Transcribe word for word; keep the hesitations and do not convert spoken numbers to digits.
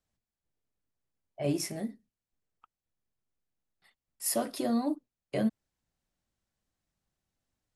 É isso, né? Só que eu não, eu